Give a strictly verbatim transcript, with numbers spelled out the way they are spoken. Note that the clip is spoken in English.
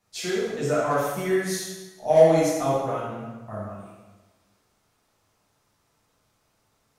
True is that our fears always outrun our money.